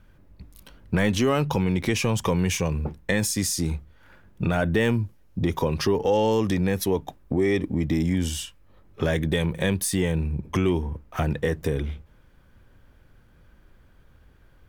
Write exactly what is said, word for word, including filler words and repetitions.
Nigerian Communications Commission (N C C) na dem dey control all the network wey we dey use, like dem M T N, Glo and Airtel.